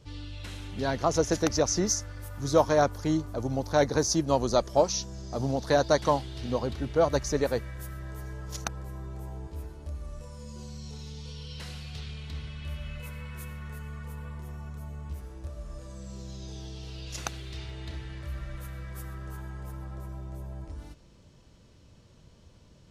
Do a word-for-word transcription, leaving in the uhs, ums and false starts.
Bien, grâce à cet exercice, vous aurez appris à vous montrer agressif dans vos approches, à vous montrer attaquant. Vous n'aurez plus peur d'accélérer.